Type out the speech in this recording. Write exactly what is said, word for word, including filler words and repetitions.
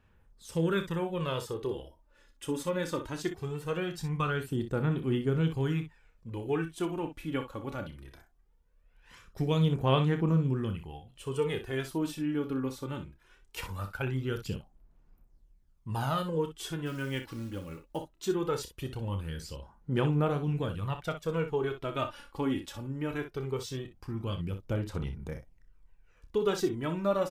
서울에 들어오고 나서도 조선에서 다시 군사를 증발할 수 있다는 의견을 거의 노골적으로 피력하고 다닙니다. 국왕인 광해군은 물론이고 조정의 대소신료들로서는 경악할 일이었죠. 만 오천여 명의 군병을 억지로다시피 동원해서 명나라군과 연합작전을 벌였다가 거의 전멸했던 것이 불과 몇 달 전인데 또다시 명나라